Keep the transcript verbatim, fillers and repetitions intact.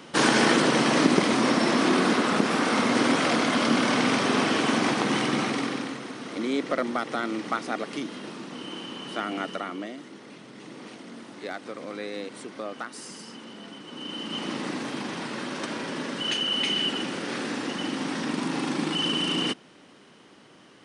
Ini perempatan Pasar Legi, sangat ramai, diatur oleh Subeltas.